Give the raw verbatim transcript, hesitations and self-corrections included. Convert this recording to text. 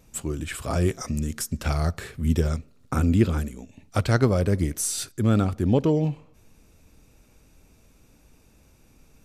fröhlich frei am nächsten Tag wieder an die Reinigung. Attacke, weiter geht's. Immer nach dem Motto: